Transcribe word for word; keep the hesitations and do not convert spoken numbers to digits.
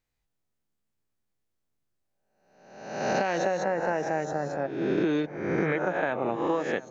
ใช่ใช่ใช่ใช่ใช่ใช่คือเม็ดกาแฟพอเราคั่วเสร็จ